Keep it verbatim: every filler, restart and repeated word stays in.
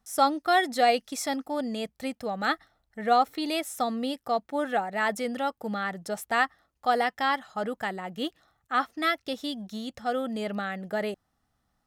शङ्कर जयकिसनको नेतृत्वमा, रफीले सम्मी कपुर र राजेन्द्र कुमार जस्ता कलाकारहरूका लागि आफ्ना केही गीतहरू निर्माण गरे।